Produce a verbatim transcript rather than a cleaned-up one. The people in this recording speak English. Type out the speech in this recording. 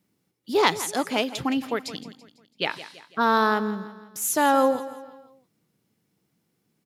Yes, okay, twenty fourteen. Yeah. Um, so